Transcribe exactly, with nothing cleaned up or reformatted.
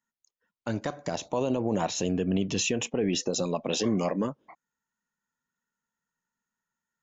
En cap cas poden abonar-se indemnitzacions previstes en la present norma.